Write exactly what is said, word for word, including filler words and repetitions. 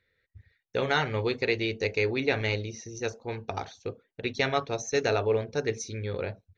Da un anno voi credete che William Ellis sia scomparso, richiamato a sé dalla volontà del Signore.